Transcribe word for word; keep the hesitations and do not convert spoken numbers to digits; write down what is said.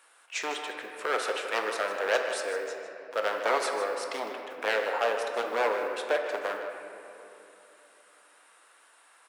Choose to confer such favors on their adversaries, but on those who are esteemed to bear the highest goodwill and respect to them.